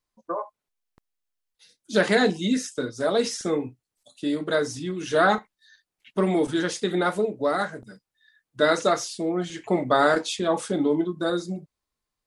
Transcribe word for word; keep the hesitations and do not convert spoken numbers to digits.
Já realistas, elas são, porque o Brasil já promoveu, já esteve na vanguarda das ações de combate ao fenômeno das